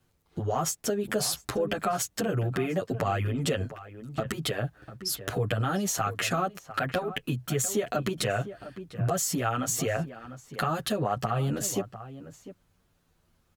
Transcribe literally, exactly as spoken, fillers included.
वास्तविकस्फोटकास्त्ररूपेण उपायुञ्जन्, अपि च स्फोटनानि साक्षात् कटौट् इत्यस्य अपि च बस्यानस्य काचवातायनस्य